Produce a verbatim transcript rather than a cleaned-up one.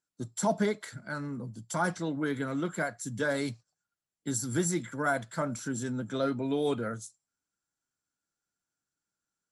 The topic and the title we're going to look at today is the Visegrad countries in the global order.